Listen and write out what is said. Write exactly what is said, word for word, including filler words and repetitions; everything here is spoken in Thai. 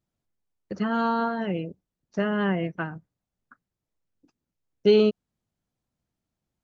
ใช่ใช่ค่ะจริง